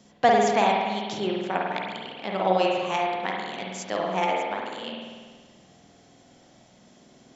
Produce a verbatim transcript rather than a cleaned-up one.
but his family came from money and always had money and still has money.